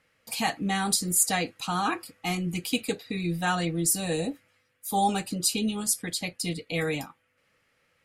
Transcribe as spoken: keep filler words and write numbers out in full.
Cat Mountain State Park and the Kickapoo Valley Reserve form a continuous protected area.